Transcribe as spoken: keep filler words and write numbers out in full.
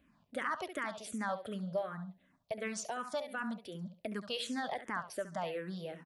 The appetite is now clean gone, and there is often vomiting and occasional attacks of diarrhea.